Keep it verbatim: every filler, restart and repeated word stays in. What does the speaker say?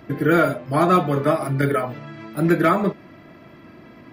இருக்கிற மாதாபுர் தான் அந்த கிராமம். அந்த கிராமம்